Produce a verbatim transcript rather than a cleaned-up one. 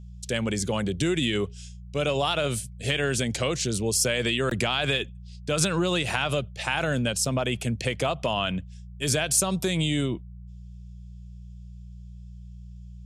understand what he's going to do to you. But a lot of hitters and coaches will say that you're a guy that doesn't really have a pattern that somebody can pick up on. Is that something you